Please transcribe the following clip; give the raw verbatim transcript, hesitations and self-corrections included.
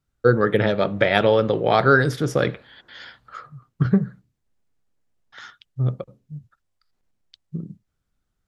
and we're gonna have a battle in the water, and it's just like,